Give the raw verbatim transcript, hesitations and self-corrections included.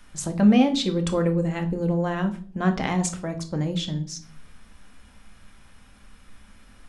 "It's like a man," she retorted with a happy little laugh, not to ask for explanations.